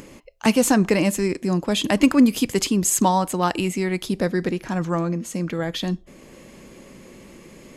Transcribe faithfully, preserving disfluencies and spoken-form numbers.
I guess I'm going to answer the, the one question. I think when you keep the team small, it's a lot easier to keep everybody kind of rowing in the same direction.